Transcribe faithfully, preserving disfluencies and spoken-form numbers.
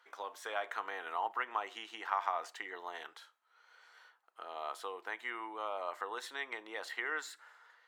Club, say I come in, and I'll bring my hee-hee-ha-has to your land. Uh, so thank you uh, for listening, and yes, here's